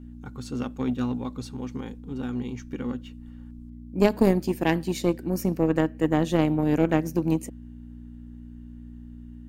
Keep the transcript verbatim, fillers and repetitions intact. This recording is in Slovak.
ako sa zapojiť alebo ako sa môžeme vzájomne inšpirovať. Ďakujem ti, František. Musím povedať teda, že aj môj rodák z Dubnice